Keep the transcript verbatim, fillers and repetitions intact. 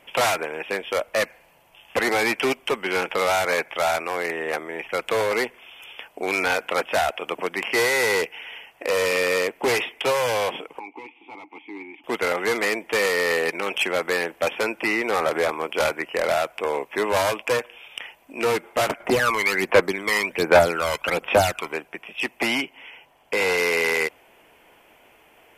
strade, nel senso è prima di tutto bisogna trovare tra noi amministratori un tracciato, dopodiché eh, questo, con questo sarà possibile discutere. Ovviamente non ci va bene il passantino, l'abbiamo già dichiarato più volte, noi partiamo inevitabilmente dal tracciato del P T C P e